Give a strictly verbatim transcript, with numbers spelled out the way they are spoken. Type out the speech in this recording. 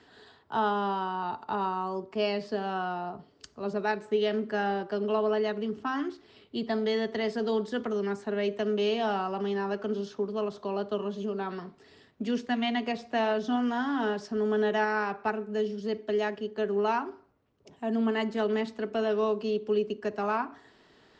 eh, el que és eh, les edats, diguem, que, que engloba la llar d'infants, i també de tres a dotze per donar servei també a la mainada que ens surt de l'escola Torres Jonama. Justament aquesta zona eh, s'anomenarà Parc de Josep Pallach i Carolà, en homenatge al mestre pedagog i polític català,